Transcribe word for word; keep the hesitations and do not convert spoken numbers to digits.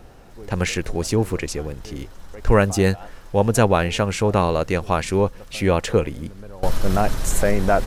他们试图修复这些问题。突然间，我们在晚上收到了电话，说需要撤离。